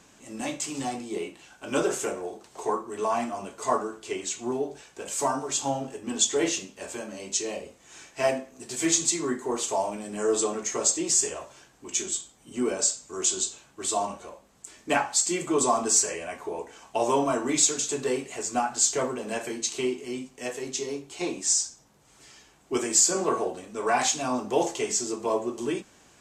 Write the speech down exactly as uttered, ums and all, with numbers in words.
In nineteen ninety-eight, another federal court relying on the Carter case ruled that Farmers Home Administration, F M H A, had a deficiency recourse following an Arizona trustee sale, which was U S versus Rezonico. Now, Steve goes on to say, and I quote, "Although my research to date has not discovered an F H A case with a similar holding, the rationale in both cases above would lead